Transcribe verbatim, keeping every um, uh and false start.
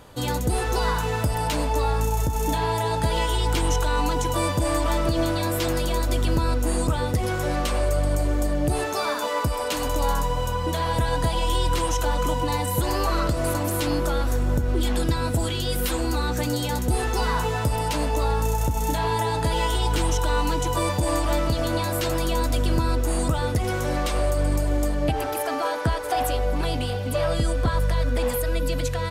Я кукла, кукла, дорогая игрушка, мальчик укура, не меня словно я таким аккурат. Кукла, кукла, дорогая игрушка, крупная сумма в сумках, еду на фуре и суммах, а не я кукла, кукла, дорогая игрушка, мальчик укура, не меня словно я таким аккурат. Это киска как Фэти, maybe, делаю пав как Дэдди, со мной девочка.